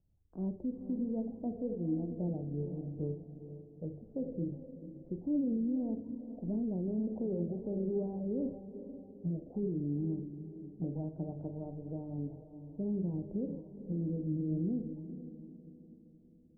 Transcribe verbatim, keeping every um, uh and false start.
Atiisibwa ku Kasozi Naggala y'e Buddo. Ekifo kino kikulu nnyo kubanga n'omukolo ogukolerwayo mukulu nnyo mu Bwakabaka bwa Buganda so ng'ate engeri y'emu